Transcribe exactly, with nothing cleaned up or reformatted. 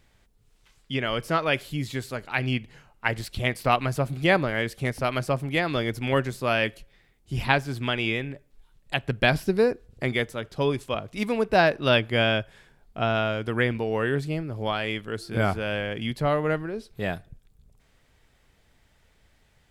you know, it's not like he's just like, I need, I just can't stop myself from gambling. I just can't stop myself from gambling. It's more just like he has his money in at the best of it and gets like totally fucked. Even with that, like, uh, uh, the Rainbow Warriors game, the Hawaii versus yeah. uh, Utah or whatever it is. Yeah.